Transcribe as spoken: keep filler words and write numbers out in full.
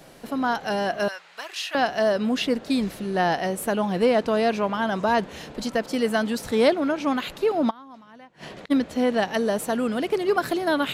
فما برشا مشاركين في الصالون هذايا تو يرجعوا معنا من بعد بتيت ابتي لي اندستريال ونرجعوا نحكيو معاهم على قيمة هذا الصالون، ولكن اليوم خلينا نحكي